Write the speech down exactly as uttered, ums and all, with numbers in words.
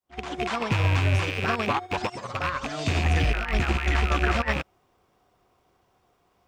Keep it going. Keep it going.